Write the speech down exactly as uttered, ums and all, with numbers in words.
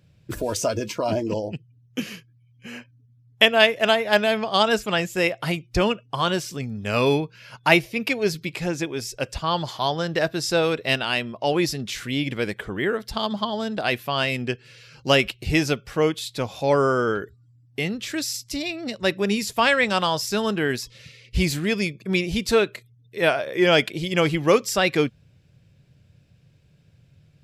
four-sided triangle. And I and I and I'm honest when I say I don't honestly know. I think it was because it was a Tom Holland episode, and I'm always intrigued by the career of Tom Holland. I find like his approach to horror interesting. Like when he's firing on all cylinders, he's really. I mean, he took uh, you know like he, you know he wrote Psycho